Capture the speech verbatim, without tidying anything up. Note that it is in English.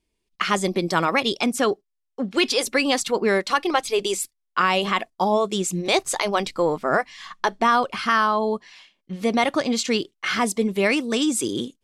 hasn't been done already. And so, which is bringing us to what we were talking about today. These, I had all these myths I want to go over about how the medical industry has been very lazy